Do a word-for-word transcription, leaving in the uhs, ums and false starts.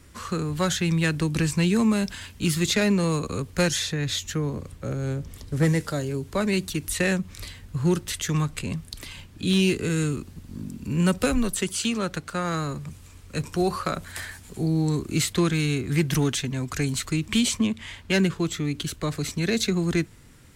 Ваше ім'я добре знайоме, і, звичайно, перше, що е, виникає у пам'яті, це гурт «Чумаки». І, е, напевно, це ціла така епоха у історії відродження української пісні. Я не хочу якісь пафосні речі говорити,